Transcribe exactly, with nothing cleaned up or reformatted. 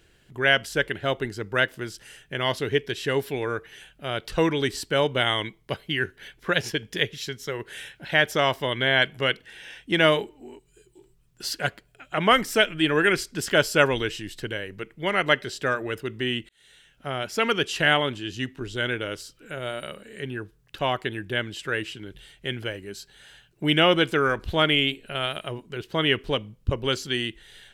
grabbed second helpings of breakfast and also hit the show floor uh, totally spellbound by your presentation. So hats off on that. But, you know, among, you know, we're going to discuss several issues today, but one I'd like to start with would be uh, some of the challenges you presented us uh, in your talk and your demonstration in, in Vegas. We know that there are plenty, uh, of, there's plenty of publicity